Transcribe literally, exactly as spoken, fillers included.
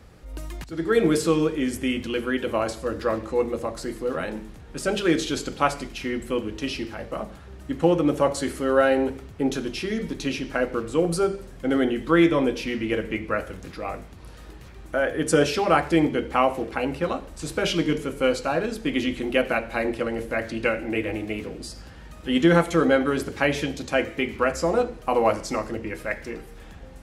So the green whistle is the delivery device for a drug called methoxyflurane. Essentially it's just a plastic tube filled with tissue paper. You pour the methoxyflurane into the tube, the tissue paper absorbs it, and then when you breathe on the tube you get a big breath of the drug. Uh, it's a short-acting but powerful painkiller. It's especially good for first aiders because you can get that pain-killing effect, you don't need any needles. But you do have to remember as the patient to take big breaths on it, otherwise it's not going to be effective.